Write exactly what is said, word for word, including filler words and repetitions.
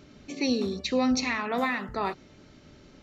สี่ช่วงเช้าระหว่างกอด